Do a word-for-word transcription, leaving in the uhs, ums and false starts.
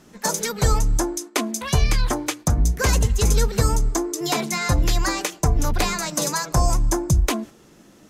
Люблю, гладить их люблю, нежно обнимать, ну прямо не могу.